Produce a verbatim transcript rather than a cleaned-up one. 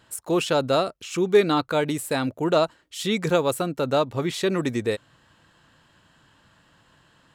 ಸ್ಕೋಷಾದ ಶೂಬೆ ನಾಕಾಡಿ Sam ಕೂಡ ಶೀಘ್ರ ವಸಂತದ ಭವಿಷ್ಯ ನುಡಿದಿದೆ.